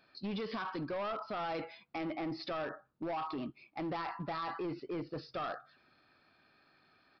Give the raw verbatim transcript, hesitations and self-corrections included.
You just have to go outside and, and start walking. And that, that is, is the start.